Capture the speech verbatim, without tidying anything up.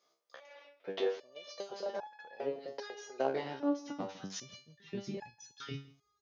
Wir dürfen nicht aus einer aktuellen Interessenlage heraus darauf verzichten, für sie einzutreten.